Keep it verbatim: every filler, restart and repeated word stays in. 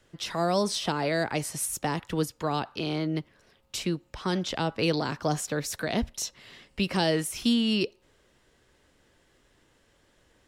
Charles Shire, I suspect, was brought in to punch up a lackluster script because he